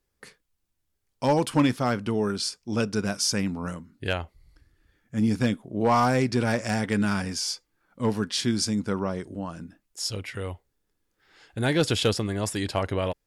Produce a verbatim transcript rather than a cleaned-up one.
All twenty-five doors led to that same room. Yeah. And you think, why did I agonize over choosing the right one? So true. And that goes to show something else that you talk about